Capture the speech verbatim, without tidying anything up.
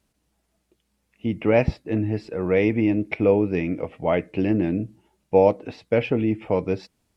He dressed in his Arabian clothing of white linen, bought especially for this.